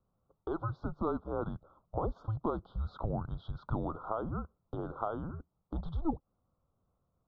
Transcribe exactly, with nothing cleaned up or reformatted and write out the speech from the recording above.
Ever since I've had it, my sleep I Q score is just going higher and higher. And did you know